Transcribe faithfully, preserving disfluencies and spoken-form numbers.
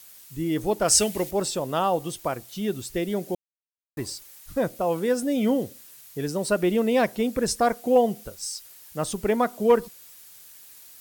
de votação proporcional dos partidos teriam controles? Talvez nenhum. Eles não saberiam nem a quem prestar contas. Na Suprema Corte